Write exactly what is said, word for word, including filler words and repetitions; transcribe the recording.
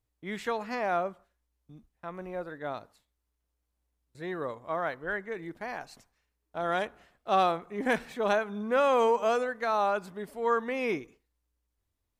You shall have how many other gods? Zero. All right, very good. You passed. All right. Um, you shall have no other gods before me.